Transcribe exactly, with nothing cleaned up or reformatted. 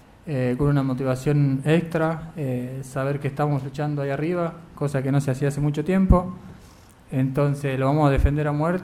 eh, con una motivación extra, eh, saber que estamos luchando ahí arriba, cosa que no se hacía hace mucho tiempo. Entonces lo vamos a defender a muerte.